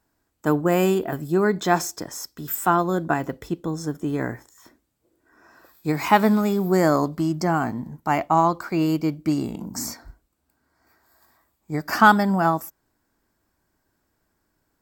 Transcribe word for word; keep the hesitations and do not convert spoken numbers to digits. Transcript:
the way of your justice be followed by the peoples of the earth. Your heavenly will be done by all created beings. Your commonwealth